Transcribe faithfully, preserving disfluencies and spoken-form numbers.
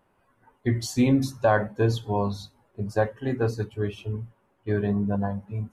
It seems that this was exactly the situation during the nineteenth.